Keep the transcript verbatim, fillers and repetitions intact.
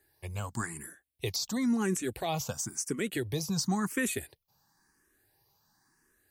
A no-brainer. It streamlines your processes to make your business more efficient.